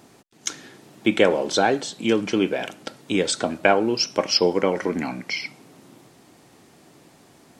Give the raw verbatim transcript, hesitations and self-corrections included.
Piqueu els alls i el julivert i escampeu-los per sobre els ronyons.